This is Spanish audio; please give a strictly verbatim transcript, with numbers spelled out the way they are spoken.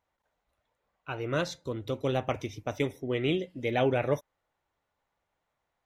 Además contó con la participación juvenil de Laura Rojas.